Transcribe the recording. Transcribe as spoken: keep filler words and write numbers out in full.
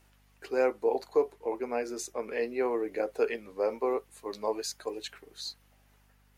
Clare Boat Club organizes an annual regatta in November for novice college crews.